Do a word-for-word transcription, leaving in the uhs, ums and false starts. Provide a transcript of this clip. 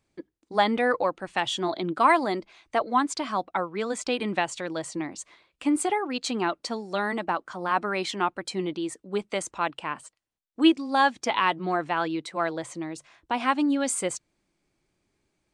lender or professional in Garland that wants to help our real estate investor listeners, consider reaching out to learn about collaboration opportunities with this podcast. We'd love to add more value to our listeners by having you assist